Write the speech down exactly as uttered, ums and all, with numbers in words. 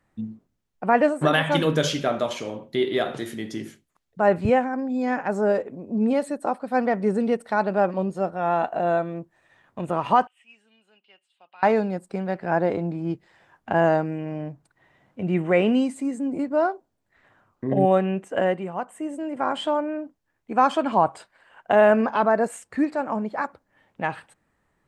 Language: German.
Weil das ist Man merkt den Unterschied dann doch schon. De ja, definitiv. Weil wir haben hier, also mir ist jetzt aufgefallen, wir, wir sind jetzt gerade bei unserer, ähm, unserer Hot Season sind jetzt vorbei und jetzt gehen wir gerade in die, ähm, in die Rainy Season über. Mhm. Und äh, die Hot Season, die war schon, die war schon hot. Ähm, aber das kühlt dann auch nicht ab nachts.